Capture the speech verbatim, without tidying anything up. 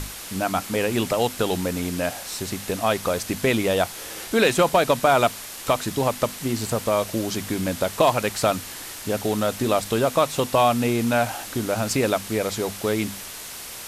nämä meidän iltaottelumme, niin se sitten aikaisti peliä. Ja yleisö on paikan päällä kaksituhattaviisisataakuusikymmentäkahdeksan. Ja kun tilastoja katsotaan, niin kyllähän siellä vierasjoukkueen